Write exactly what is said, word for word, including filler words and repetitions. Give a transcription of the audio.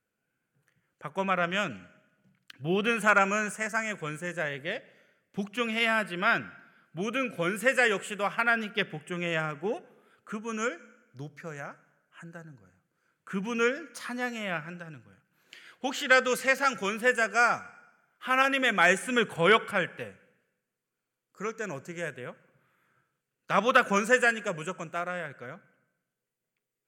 바꿔 말하면 모든 사람은 세상의 권세자에게 복종해야 하지만 모든 권세자 역시도 하나님께 복종해야 하고 그분을 높여야 한다는 거예요. 그분을 찬양해야 한다는 거예요. 혹시라도 세상 권세자가 하나님의 말씀을 거역할 때, 그럴 때는 어떻게 해야 돼요? 나보다 권세자니까 무조건 따라야 할까요?